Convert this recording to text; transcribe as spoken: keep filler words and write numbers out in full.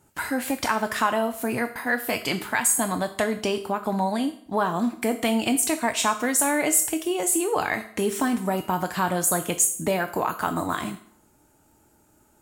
Perfect avocado for your perfect impress them on the third date guacamole? Well, good thing Instacart shoppers are as picky as you are. They find ripe avocados like it's their guac on the line.